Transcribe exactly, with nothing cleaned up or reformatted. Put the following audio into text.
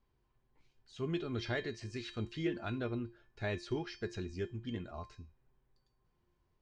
Somit unterscheidet sie sich von vielen anderen, teils hoch spezialisierten Bienenarten.